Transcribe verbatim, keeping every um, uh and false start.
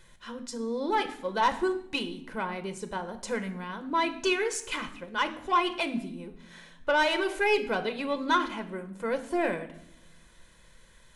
"How delightful that will be!" cried Isabella, turning round. "My dearest Catherine, I quite envy you. But I am afraid, brother, you will not have room for a third."